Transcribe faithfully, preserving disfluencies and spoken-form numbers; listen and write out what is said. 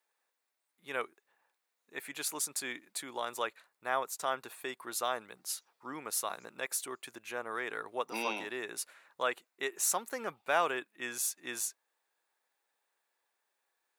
you know, if you just listen to, to lines like, now it's time to fake resignments, room assignment, next door to the generator, what the mm. fuck it is. Like, it something about it is is